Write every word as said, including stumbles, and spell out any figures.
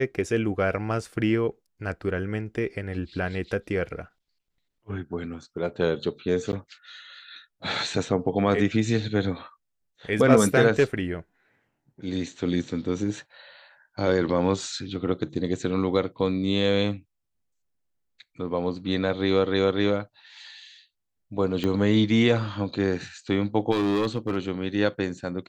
que es el lugar más frío naturalmente en el planeta Tierra? Uy, bueno, espérate, a ver, yo pienso. Ah, esta está un poco más Eh, difícil, pero Es bueno, me bastante enteras. frío. Listo, listo. Entonces, a ver, vamos. Yo creo que tiene que ser un lugar con nieve. Nos vamos bien arriba, arriba, arriba. Bueno, yo me iría, aunque estoy un poco dudoso, pero yo me iría pensando